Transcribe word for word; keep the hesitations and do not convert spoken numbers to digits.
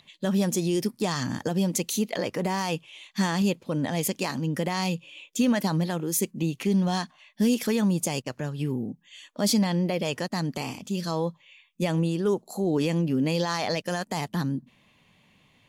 เราพยายามจะยื้อทุกอย่างเราพยายามจะคิดอะไรก็ได้หาเหตุผลอะไรสักอย่างนึงก็ได้ที่มาทำให้เรารู้สึกดีขึ้นว่าเฮ้ยเขายังมีใจกับเราอยู่เพราะฉะนั้นใดๆก็ตามแต่ที่เขายังมีรูปคู่ยังอยู่ในไลน์อะไรก็แล้วแต่ตาม